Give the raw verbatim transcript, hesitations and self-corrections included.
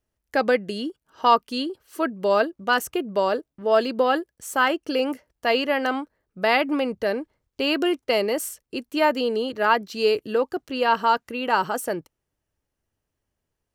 Kabaddi, hockey, football, basketball, volleyball, साइक्लिंग्, तैरणं, badminton, table tennis इत्यादीनि राज्ये लोकप्रियाः क्रीडाः सन्ति।